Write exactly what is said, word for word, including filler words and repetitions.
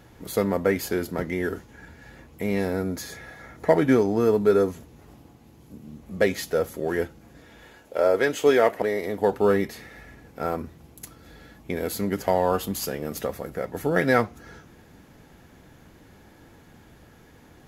some of my bases, my gear, and probably do a little bit of bass stuff for you. Uh, eventually I'll probably incorporate um, you know, some guitar, some singing, stuff like that. But for right now,